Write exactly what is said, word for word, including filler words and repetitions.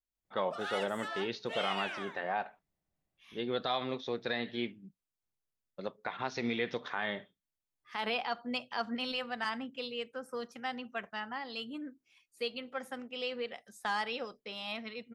का ऑफिस वगैरह में टेस्ट तो कराना चाहिए था यार। ये कि बताओ, हम लोग सोच रहे हैं कि मतलब कहाँ से मिले तो खाएं। अरे अपने अपने लिए बनाने के लिए तो सोचना नहीं पड़ता ना, लेकिन सेकंड पर्सन के लिए फिर सारे होते हैं, फिर